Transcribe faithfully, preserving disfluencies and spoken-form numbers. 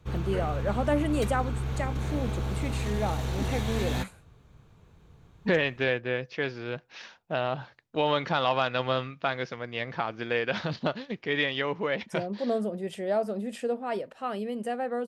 很地道的。然后但是你也架不架不住总去吃啊，因为太贵了。对对对，确实，呃，问问看老板能不能办个什么年卡之类的，给点优惠。行，不能总去吃，要总去吃的话也胖，因为你在外边